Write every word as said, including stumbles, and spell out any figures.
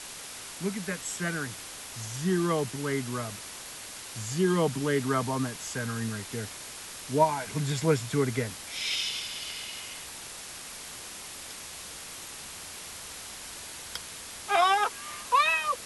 Look at that centering. Zero blade rub. Zero blade rub on that centering right there. Why? Let's just listen to it again.